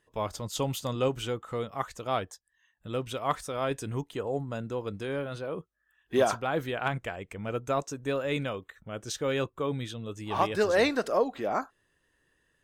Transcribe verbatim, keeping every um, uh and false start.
apart. Want soms dan lopen ze ook gewoon achteruit. Dan lopen ze achteruit een hoekje om en door een deur en zo. Ja. Ze blijven je aankijken. Maar dat had deel één ook. Maar het is gewoon heel komisch omdat hij hier had deel één dat ook, ja?